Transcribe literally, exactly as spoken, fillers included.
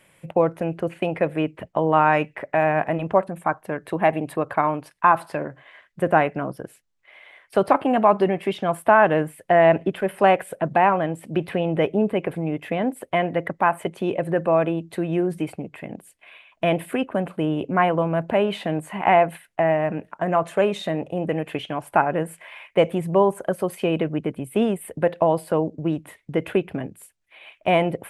important to think of it like uh, an important factor to have into account after the diagnosis. So talking about the nutritional status, um, it reflects a balance between the intake of nutrients and the capacity of the body to use these nutrients. And frequently, myeloma patients have um, an alteration in the nutritional status that is both associated with the disease, but also with the treatments. And